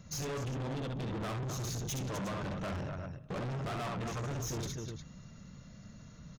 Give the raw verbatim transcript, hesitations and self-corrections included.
से और जो मोमिन अपने गुनाहों से सच्ची तौबा करता है तो अल्लाह ताला अपने फजल से